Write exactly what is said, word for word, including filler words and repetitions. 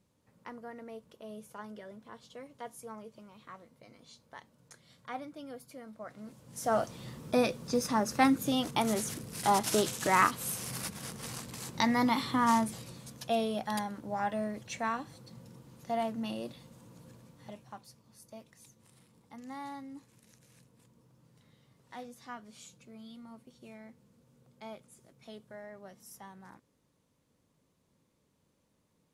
I'm going to make a stallion gelding pasture. That's the only thing I haven't finished, but I didn't think it was too important. So it just has fencing and this uh, fake grass. And then it has a um, water trough that I've made out of popsicle sticks. And then I just have a stream over here. It's a paper with some um,